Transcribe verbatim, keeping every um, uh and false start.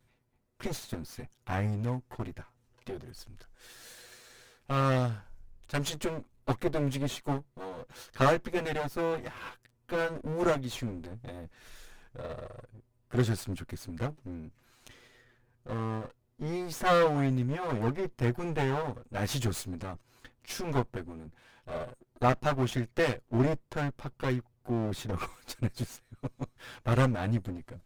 퀸시 존스의 I know 콜이다 띄워드렸습니다. 아, 잠시 좀 어깨도 움직이시고 어, 가을비가 내려서 약간 우울하기 쉬운데 예, 어, 그러셨으면 좋겠습니다. 음. 어, 이사오이 님이요. 여기 대구인데요. 날씨 좋습니다. 추운 것 빼고는. 어, 라팍 오실 때 오리털 파카 입고 오시라고 전해주세요. 바람 많이 부니까.